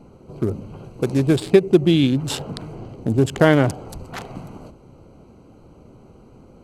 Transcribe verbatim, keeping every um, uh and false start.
through it. But you just hit the beads and just kind of